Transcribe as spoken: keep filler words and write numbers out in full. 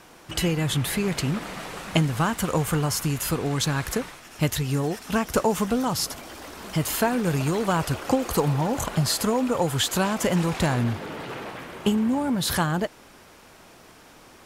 tweeduizend veertien en de wateroverlast die het veroorzaakte. Het riool raakte overbelast. Het vuile rioolwater kolkte omhoog en stroomde over straten en door tuinen. Enorme schade